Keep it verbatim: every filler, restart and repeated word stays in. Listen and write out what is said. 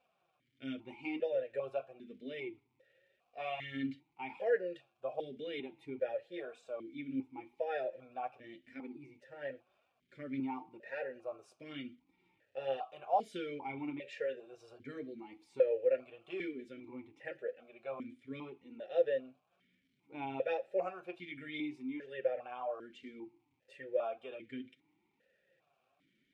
uh, the handle and it goes up into the blade. And I hardened the whole blade up to about here, so even with my file, I'm not going to have an easy time carving out the patterns on the spine. Uh, and also, I want to make sure that this is a durable knife, so what I'm going to do is I'm going to temper it. I'm going to go and throw it in the oven uh, about four hundred fifty degrees and usually about an hour or two to uh, get a good